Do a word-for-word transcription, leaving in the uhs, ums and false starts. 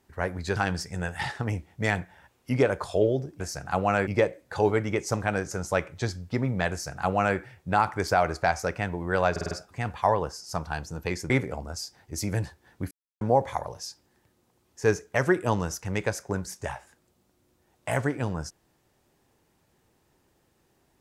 right? We just times in the, I mean, man, you get a cold, listen, I want to, you get COVID, you get some kind of sense like, just give me medicine. I want to knock this out as fast as I can, but we realize that okay, I'm powerless sometimes in the face of the illness. It's even, we feel more powerless. It says, every illness can make us glimpse death. Every illness.